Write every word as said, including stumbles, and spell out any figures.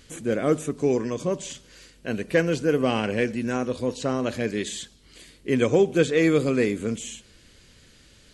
Der uitverkorene Gods en de kennis der waarheid die na de godzaligheid is, in de hoop des eeuwige levens,